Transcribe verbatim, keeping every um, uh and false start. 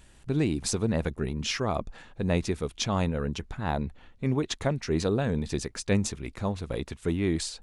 The leaves of an evergreen shrub, a native of China and Japan, in which countries alone it is extensively cultivated for use.